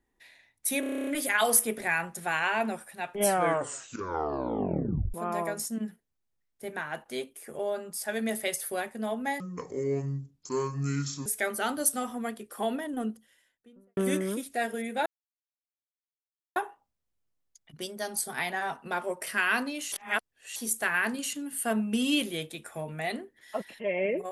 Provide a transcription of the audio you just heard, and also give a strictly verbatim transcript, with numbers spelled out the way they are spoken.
ziemlich ausgebrannt war, nach knapp Ja, zwölf von der wow. ganzen Thematik. Und das habe ich mir fest vorgenommen. Und dann ist es ganz anders noch einmal gekommen und bin Mhm. glücklich darüber. Bin dann zu einer marokkanisch-pakistanischen Familie gekommen. Okay.